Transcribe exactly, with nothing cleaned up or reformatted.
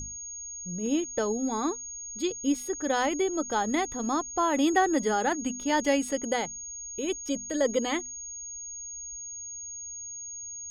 में टऊ आं जे इस कराए दे मकानै थमां प्हाड़ें दा नजारा दिक्खेआ जाई सकदा ऐ। एह् चित्त लग्गना ऐ!